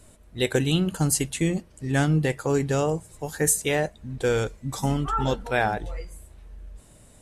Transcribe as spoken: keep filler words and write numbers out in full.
Les collines constituent l'un des corridors forestiers du Grand Montréal.